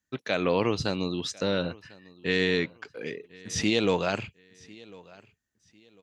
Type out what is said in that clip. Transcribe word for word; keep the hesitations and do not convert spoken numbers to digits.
el calor, o sea, nos gusta, eh, c- eh, sí, el hogar.